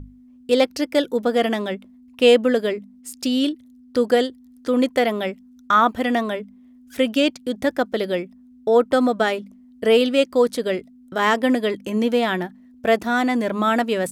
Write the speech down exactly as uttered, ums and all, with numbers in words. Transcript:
Electrical ഉപകരണങ്ങൾ, കേബിളുകൾ, steel, തുകൽ, തുണിത്തരങ്ങൾ, ആഭരണങ്ങൾ, ഫ്രിഗേറ്റ് യുദ്ധക്കപ്പലുകൾ, ഓട്ടോമൊബൈൽ, റെയിൽവേ കോച്ചുകൾ, വാഗണുകൾ എന്നിവയാണ് പ്രധാന നിർമ്മാണ വ്യവസായങ്ങൾ.